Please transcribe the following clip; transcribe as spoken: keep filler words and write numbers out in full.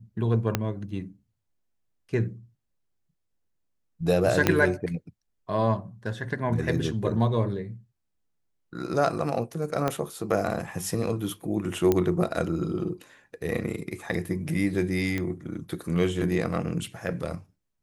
لغة برمجة جديدة كده. ده انت بقى ليفل شكلك تاني. اه انت شكلك ما ده بتحبش ليفل تاني. البرمجة ولا ايه؟ لا لما قلت لك انا شخص بقى حسيني اولد سكول، الشغل بقى ال... يعني الحاجات الجديدة دي والتكنولوجيا دي انا مش بحبها.